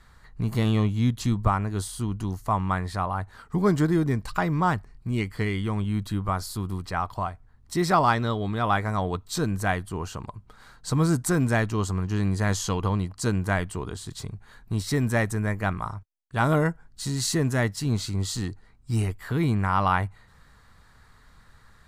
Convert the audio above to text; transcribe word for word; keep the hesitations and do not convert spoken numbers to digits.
你可以用 YouTube 把那个速度放慢下来。如果你觉得有点太慢，你也可以用 YouTube 把速度加快。接下来呢，我们要来看看我正在做什么。什么是正在做什么呢？就是你在手头你正在做的事情，你现在正在干嘛？然而，其实现在进行式也可以拿来